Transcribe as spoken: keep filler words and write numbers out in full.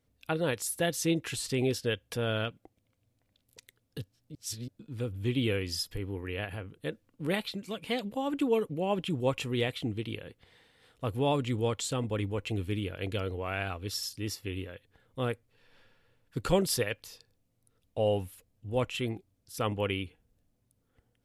I don't know. It's that's interesting, isn't it? Uh, it's the videos people react have and reactions like how. Why would you want? Why would you watch a reaction video? Like, why would you watch somebody watching a video and going, "Wow, this this video"? Like, the concept of watching somebody